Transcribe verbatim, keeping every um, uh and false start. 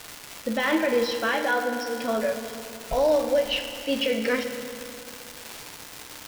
The band produced five albums in total, all of which featured Gershwin.